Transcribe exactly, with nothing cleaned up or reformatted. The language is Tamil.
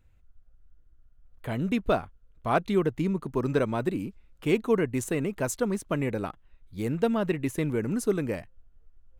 கண்டிப்பா! பார்ட்டியோட தீமுக்கு பொருந்துற மாதிரி கேக்கோட டிசைனை கஸ்டமைஸ் பண்ணிடலாம். எந்த மாதிரி டிசைன் வேணும்னு சொல்லுங்க.